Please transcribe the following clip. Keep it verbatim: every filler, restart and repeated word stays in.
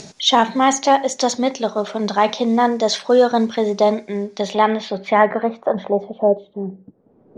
Schafmeister ist das mittlere von drei Kindern des früheren Präsidenten des Landessozialgerichts in Schleswig-Holstein.